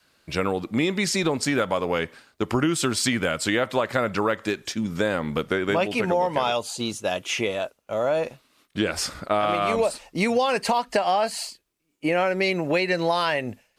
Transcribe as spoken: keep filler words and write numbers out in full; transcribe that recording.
In general, me and B C don't see that, by the way. The producers see that, so you have to like kind of direct it to them. But they, they Mikey Moremiles sees that shit. All right. Yes. Um, I mean, you you want to talk to us? You know what I mean? Wait in line